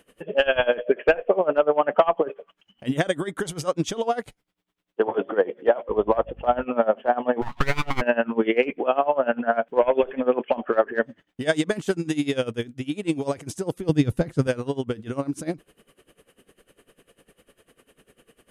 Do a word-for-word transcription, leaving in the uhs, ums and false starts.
uh, successful, another one accomplished. And you had a great Christmas out in Chilliwack? It was great. Yeah, it was lots of fun. The family was around, and we ate well, and uh, we're all looking a little plumper out here. Yeah, you mentioned the, uh, the the eating. Well, I can still feel the effects of that a little bit. You know what I'm saying?